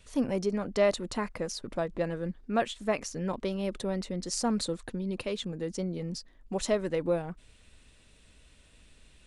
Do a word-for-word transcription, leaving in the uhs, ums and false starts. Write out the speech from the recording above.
think they did not dare to attack us, replied Glenarvan, much vexed at not being able to enter into some sort of communication with those Indians, whatever they were.